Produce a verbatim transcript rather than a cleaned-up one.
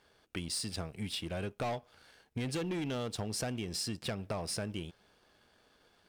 比市场预期来得高，年增率呢从 三点四 降到 三点一。